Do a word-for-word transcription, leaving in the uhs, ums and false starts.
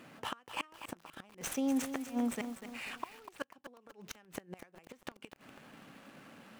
podcasts and behind the scenes things, and always a couple of little gems in there that I just don't get